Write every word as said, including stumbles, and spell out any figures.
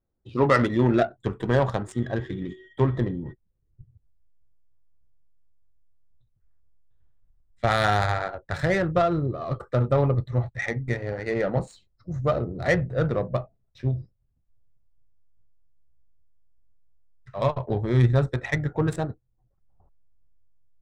مش ربع مليون، لا تلتمية وخمسين الف جنيه، تلت مليون. فتخيل بقى اكتر دولة بتروح تحج هي هي مصر. شوف بقى، عد اضرب بقى شوف. اه، وفي ناس بتحج كل سنة.